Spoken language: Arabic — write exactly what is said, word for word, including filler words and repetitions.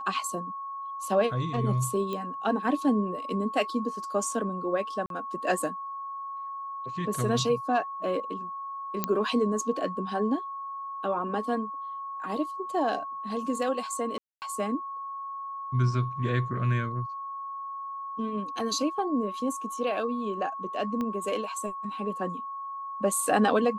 أحسن، سواء حقيقي آه. نفسيًا. أنا عارفة إن إن أنت أكيد بتتكسّر من جواك لمّا بتتأذى، أكيد بس أنا طبعًا. شايفة آآ ال الجروح اللي الناس بتقدّمها لنا أو عامةً، عارف أنت هل جزاء الإحسان إلا الإحسان؟ بالضبط، دي آية قرآنية برضه. إمم، أنا شايفة إن في ناس كتيرة أوي لأ، بتقدّم جزاء الإحسان حاجة تانية، بس أنا أقول لك